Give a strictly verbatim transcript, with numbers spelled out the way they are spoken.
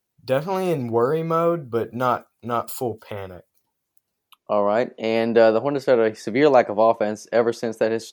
Definitely in worry mode, but not not full panic. All right, and uh, the Hornets had a severe lack of offense ever since that his